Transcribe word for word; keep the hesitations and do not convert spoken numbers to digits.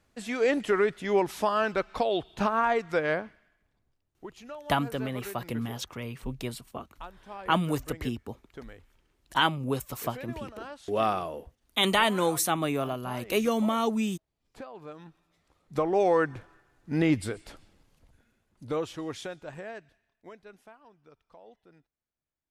Dump them in a fucking mass grave. Who gives a fuck? I'm with the people. I'm with the fucking people. Wow. And I know some of y'all are like, hey, yo, Maui. Tell them the Lord needs it. Those who were sent ahead went and found the cult and